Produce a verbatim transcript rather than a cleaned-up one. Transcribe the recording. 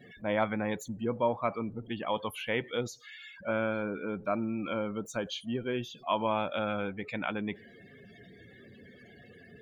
naja, wenn er jetzt einen Bierbauch hat und wirklich out of shape ist, äh, dann äh, wird es halt schwierig, aber äh, wir kennen alle Nick